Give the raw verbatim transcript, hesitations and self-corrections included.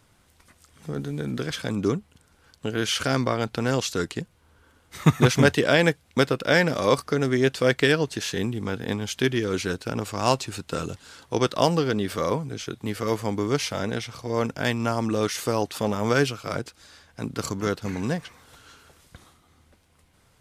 De, de rest ga je niet doen. Er is schijnbaar een toneelstukje. Dus met, die ene, met dat ene oog kunnen we hier twee kereltjes zien die met in een studio zitten en een verhaaltje vertellen. Op het andere niveau, dus het niveau van bewustzijn, is er gewoon één naamloos veld van aanwezigheid. En er gebeurt helemaal niks.